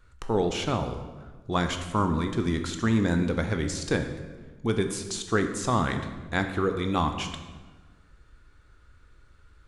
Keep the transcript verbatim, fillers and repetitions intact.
Pearl shell, lashed firmly to the extreme end of a heavy stick, with its straight side accurately notched.